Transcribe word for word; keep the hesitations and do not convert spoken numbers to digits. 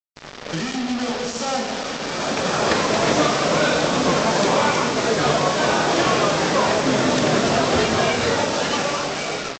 Ligne numéro cinq.